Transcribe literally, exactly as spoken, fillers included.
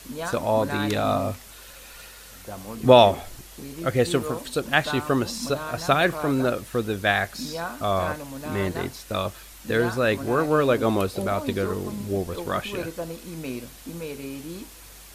yeah, to all the, uh, well, okay, so, for, so actually from a, aside from the, for the vax uh, mandate stuff, there's like, we're, we're like almost about to go to war with Russia.